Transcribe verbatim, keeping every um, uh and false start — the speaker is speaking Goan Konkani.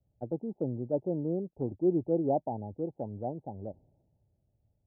नाटकी संगीताचे नेम थोडके भितर ह्या पानाचेर समजावन सांगल्यात.